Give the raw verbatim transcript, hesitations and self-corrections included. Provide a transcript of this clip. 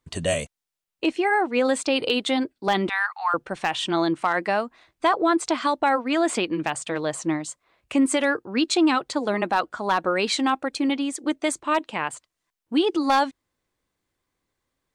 today. If you're a real estate agent, lender, or professional in Fargo that wants to help our real estate investor listeners, consider reaching out to learn about collaboration opportunities with this podcast. We'd love